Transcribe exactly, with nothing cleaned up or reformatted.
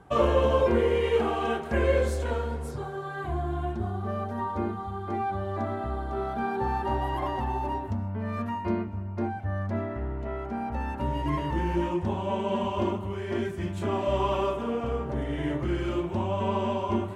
Oh, we are Christians. We will walk with each other.